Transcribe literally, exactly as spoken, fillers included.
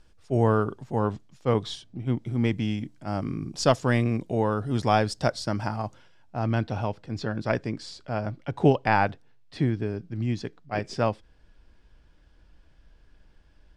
for for folks who, who may be um, suffering or whose lives touch somehow uh, mental health concerns, I think uh, a cool add to the, the music by itself.